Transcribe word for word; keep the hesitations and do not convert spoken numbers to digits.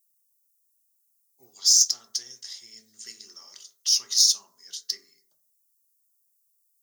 O Stadydd Hen Faelor troesom i'r de.